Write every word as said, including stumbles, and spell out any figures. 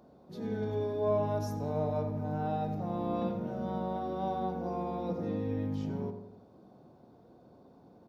To us the path of knowledge.